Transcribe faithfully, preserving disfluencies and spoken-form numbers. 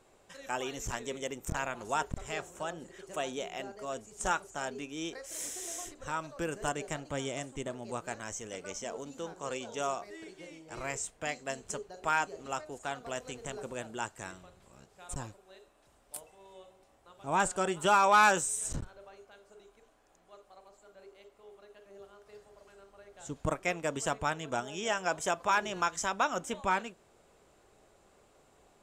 Kali ini Sanjay menjadi saran. What happened? P Y N kocak tadi, hampir tarikan P Y N tidak membuahkan hasil ya guys ya. Untung Korijo respect dan cepat melakukan plating time ke bagian belakang. Kocak. Awas Korijo, awas. Super Ken gak bisa panik bang. Iya gak bisa panik, maksa banget sih panik.